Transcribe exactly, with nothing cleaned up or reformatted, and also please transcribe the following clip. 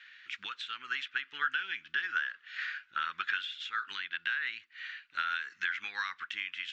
what some of these people are doing to do that. Uh, because certainly today, uh, there's more opportunities